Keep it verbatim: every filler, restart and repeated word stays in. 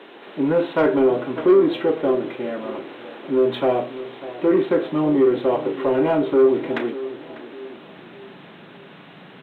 In this segment, I'll completely strip down the camera and then chop thirty-six millimeters off the front end so that we can